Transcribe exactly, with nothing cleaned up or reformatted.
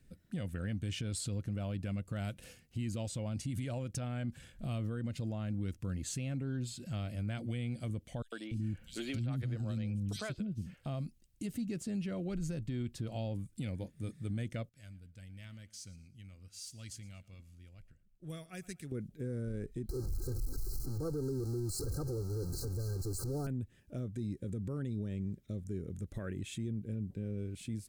you know, very ambitious Silicon Valley Democrat. He's also on T V all the time, uh, very much aligned with Bernie Sanders uh, and that wing of the party. There's even talk of him running for president. Um, if he gets in, Joe, what does that do to all of, you know, the, the, the makeup and the dynamics and, you know, the slicing up of the electorate? Well, I think it would. Uh, it, it, it, Barbara Lee would lose a couple of advantages. One of the of the Bernie wing of the of the party. She and, and uh, she's